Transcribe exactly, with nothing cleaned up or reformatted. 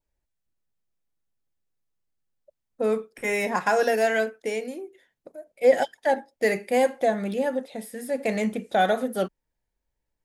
اوكي، هحاول اجرب تاني. ايه اكتر تركية بتعمليها بتحسسك ان انتي بتعرفي تظبطي؟